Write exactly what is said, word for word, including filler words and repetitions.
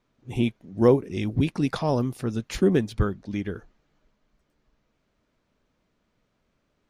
He wrote a weekly column for the Trumansburg Leader.